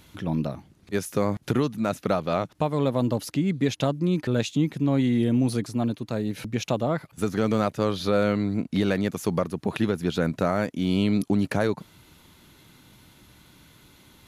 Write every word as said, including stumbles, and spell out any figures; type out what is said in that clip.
wygląda. Jest to trudna sprawa. Paweł Lewandowski, bieszczadnik, leśnik, no i muzyk znany tutaj w Bieszczadach. Ze względu na to, że jelenie to są bardzo płochliwe zwierzęta i unikają